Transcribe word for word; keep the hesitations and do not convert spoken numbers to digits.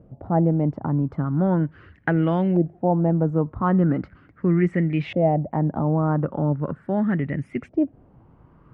Parliament Anita Among, along with four members of Parliament who recently shared an award of four hundred sixty